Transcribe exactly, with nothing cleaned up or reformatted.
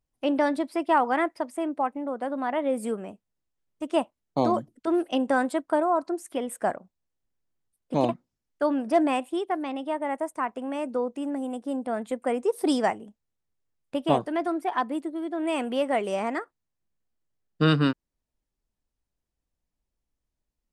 Internship से क्या होगा ना, सबसे इम्पोर्टेंट होता है तुम्हारा रिज्यूमे, ठीक है। तो हाँ तुम इंटर्नशिप करो और तुम स्किल्स करो, ठीक है। हाँ तो जब मैं थी तब मैंने क्या करा था, स्टार्टिंग में दो तीन महीने की इंटर्नशिप करी थी फ्री वाली, ठीक है। हाँ तो मैं तुमसे अभी तो, क्योंकि तुमने एमबीए कर लिया है ना, हम्म हम्म